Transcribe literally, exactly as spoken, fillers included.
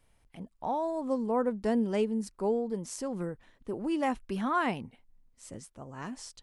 and all the Lord of Dunlavin's gold and silver that we left behind," says the last.